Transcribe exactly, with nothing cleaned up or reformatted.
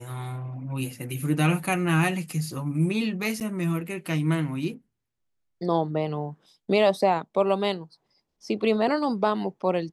No, hubiese disfrutado los carnavales que son mil veces mejor que el Caimán, oye. No, hombre, no. Mira, o sea, por lo menos, si primero nos vamos por el